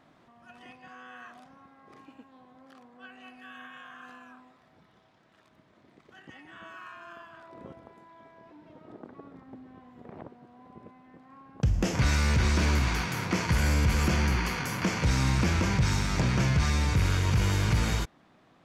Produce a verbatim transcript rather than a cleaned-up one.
Merdeka! Merdeka! Merdeka!